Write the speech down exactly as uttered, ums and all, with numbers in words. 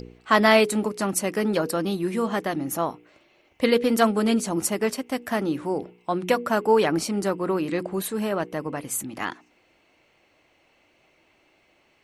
하나의 중국 정책은 여전히 유효하다면서 필리핀 정부는 정책을 채택한 이후 엄격하고 양심적으로 이를 고수해왔다고 말했습니다.